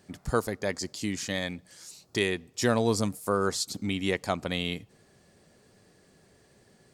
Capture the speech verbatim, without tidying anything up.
perfect execution, did journalism first, media company,